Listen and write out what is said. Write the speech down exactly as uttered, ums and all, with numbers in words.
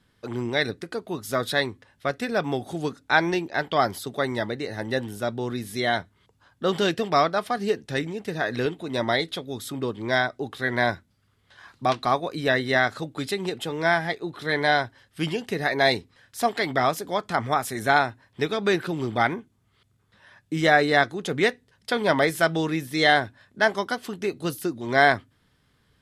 ngừng ngay lập tức các cuộc giao tranh và thiết lập một khu vực an ninh an toàn xung quanh nhà máy điện hạt nhân Zaporizhzhia, đồng thời thông báo đã phát hiện thấy những thiệt hại lớn của nhà máy trong cuộc xung đột Nga-Ukraine. Báo cáo của i a e a không quy trách nhiệm cho Nga hay Ukraine vì những thiệt hại này, song cảnh báo sẽ có thảm họa xảy ra nếu các bên không ngừng bắn. i a e a cũng cho biết trong nhà máy Zaporizhzhia đang có các phương tiện quân sự của Nga.